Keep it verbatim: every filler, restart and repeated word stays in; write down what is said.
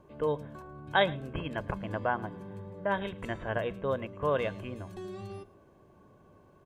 ito ay hindi napakinabangan dahil pinasara ito ni Cory Aquino.